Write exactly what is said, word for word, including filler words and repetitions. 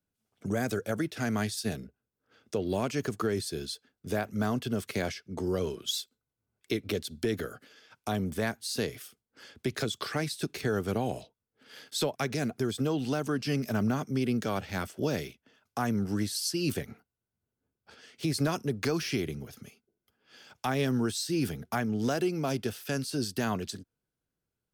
Rather, every time I sin, the logic of grace is that mountain of cash grows. It gets bigger. I'm that safe because Christ took care of it all. So again, there's no leveraging and I'm not meeting God halfway. I'm receiving. He's not negotiating with me. I am receiving. I'm letting my defenses down. It's